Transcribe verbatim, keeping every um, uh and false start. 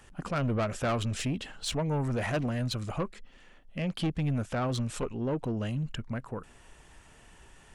I climbed about a thousand feet, swung over the headlands of the hook, and keeping in the thousand-foot local lane, took my course.